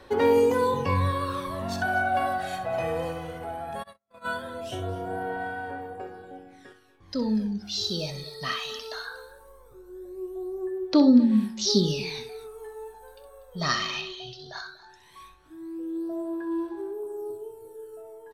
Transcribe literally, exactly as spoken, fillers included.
冬天来了，冬天来了。